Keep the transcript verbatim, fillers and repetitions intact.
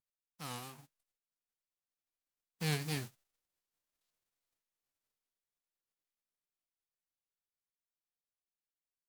啊，嗯嗯